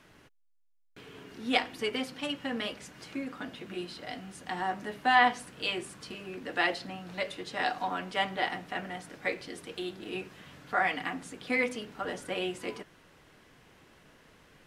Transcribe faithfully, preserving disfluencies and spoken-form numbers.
Yeah, so this paper makes two contributions. Um, the first is to the burgeoning literature on gender and feminist approaches to E U foreign and security policy. So to